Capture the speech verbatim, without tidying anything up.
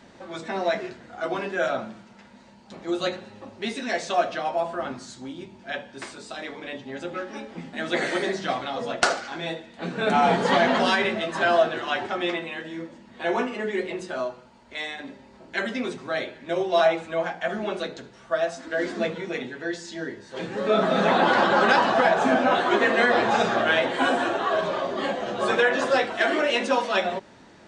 It was kind of like, I wanted to, um, it was like, basically I saw a job offer on S W E at the Society of Women Engineers at Berkeley, and it was like a women's job, and I was like, I'm in. Uh, so I applied at Intel, and they were like, come in and interview. And I went and interviewed at Intel, and everything was great. No life, no, ha everyone's like depressed, very, like you ladies, you're very serious. Like, we're not depressed, but they're nervous, right? So they're just like, everyone at Intel's like,